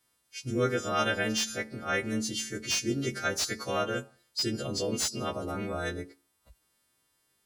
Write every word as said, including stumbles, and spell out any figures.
Schnurgerade Rennstrecken eignen sich für Geschwindigkeitsrekorde, sind ansonsten aber langweilig.